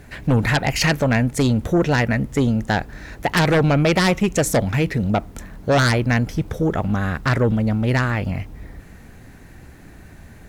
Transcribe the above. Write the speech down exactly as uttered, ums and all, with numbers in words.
หนูทำแอคชั่นตรงนั้นจริงพูดไลน์นั้นจริงแต่แต่อารมณ์มันไม่ได้ที่จะส่งให้ถึงแบบไลน์นั้นที่พูดออกมาอารมณ์มันยังไม่ได้ไง